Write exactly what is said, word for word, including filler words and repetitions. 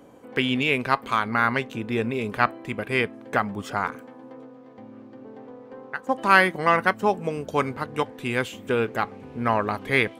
ปีนี้เองครับผ่านมาไม่กี่เดือนนี่เองครับที่ประเทศกัมพูชานักชกไทยของเรานะครับโชคมงคลพักยก ที เอช เจอกับนรเทพ